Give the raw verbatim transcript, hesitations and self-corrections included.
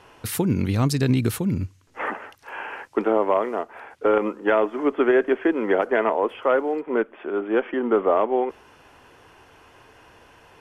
gefunden. Wie haben Sie denn die gefunden? Guten Tag, Herr Wagner. Ähm, ja, Suche zur Welt finden. Wir hatten ja eine Ausschreibung mit äh, sehr vielen Bewerbungen.